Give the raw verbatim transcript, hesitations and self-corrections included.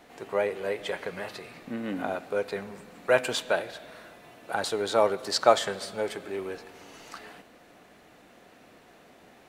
the great late Giacometti. Mm-hmm. uh, but in retrospect, as a result of discussions, notably with